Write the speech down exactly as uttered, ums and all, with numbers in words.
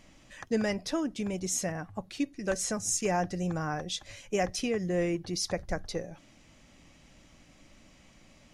Le manteau du médecin occupe l'essentiel de l'image et attire l'œil du spectateur.